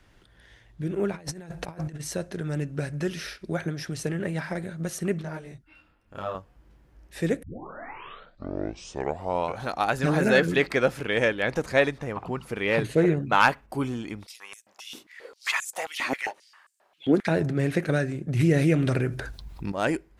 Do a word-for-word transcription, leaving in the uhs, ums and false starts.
بنقول عايزينها تعدي بالستر، ما نتبهدلش واحنا مش مستنيين اي حاجة، بس نبني عليه. اه. فليك. هو الصراحة احنا عايزين احنا واحد زي هنعمل فليك كده في الريال. يعني انت تخيل انت يكون في الريال حرفيا. معاك كل الامكانيات دي مش عايز تعمل حاجه. وانت عاد- ما هي الفكرة بقى، دي, دي هي هي مدرب. ما ايوه